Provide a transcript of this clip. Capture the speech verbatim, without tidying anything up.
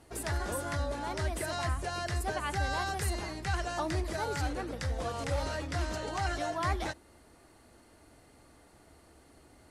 ثمانية سبعة سبعة ثلاثة سبعة أو من خارج المملكة ودول الخليج. جوال